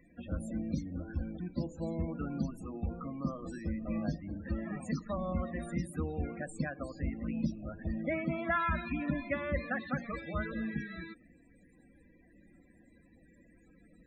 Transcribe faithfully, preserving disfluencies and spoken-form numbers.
j'assure, tout au fond de nos eaux comme rue dans la ville, surfant des ciseaux, cascadant des brimes, et les lacs qui nous guettent à chaque point de vue.